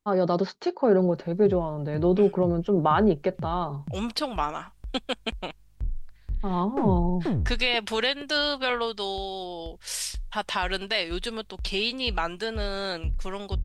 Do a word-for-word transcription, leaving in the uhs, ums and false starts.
아, 야, 나도 스티커 이런 거 되게 좋아하는데. 너도 응. 그러면 좀 많이 있겠다. 엄청 많아. 아, 그게 브랜드별로도 다 다른데 요즘은 또 개인이 만드는 그런 것도